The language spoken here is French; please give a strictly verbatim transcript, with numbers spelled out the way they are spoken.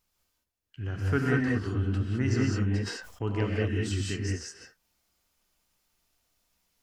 La fenêtre de notre maisonnette regardait les sud-est.